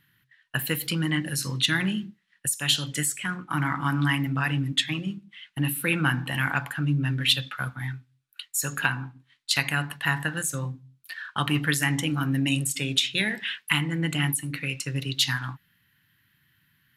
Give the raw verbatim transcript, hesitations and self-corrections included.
a fifty-minute Azul journey, a special discount on our online embodiment training, and a free month in our upcoming membership program. So come, check out the Path of Azul. I'll be presenting on the main stage here and in the Dance and Creativity channel.